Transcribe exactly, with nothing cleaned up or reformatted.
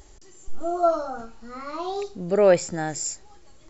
брось нас